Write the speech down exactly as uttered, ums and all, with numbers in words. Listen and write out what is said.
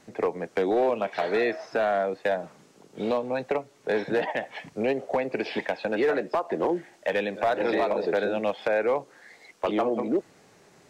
Entró, me pegó en la cabeza, o sea, no, no entró. Es de, no encuentro explicaciones. Y era el empate, ¿no? Era el empate, era el empate, sí, uno cero. Faltaba un minuto.